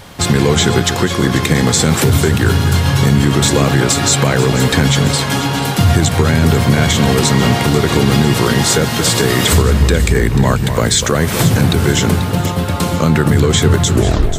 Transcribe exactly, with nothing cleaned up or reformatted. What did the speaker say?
Milosevic quickly became a central figure in Yugoslavia's spiraling tensions. His brand of nationalism and political maneuvering set the stage for a decade marked by strife and division. Under Milosevic's rule,